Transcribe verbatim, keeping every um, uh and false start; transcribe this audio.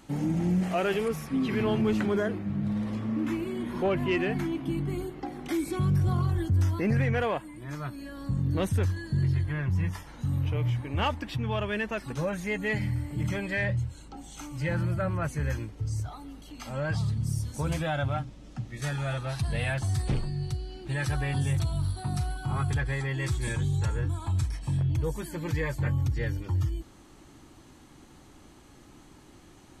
Aracımız iki bin on beş model Golf yedi. Deniz Bey merhaba. Merhaba. Nasılsın? Teşekkür ederim, siz? Çok şükür. Ne yaptık şimdi bu arabaya, ne taktık? Golf yedi. İlk önce cihazımızdan bahsedelim. Araç koni bir araba. Güzel bir araba. Beyaz. Plaka belli. Ama plakayı belli etmiyoruz tabi. dokuz sıfır cihaz taktık cihazımızı.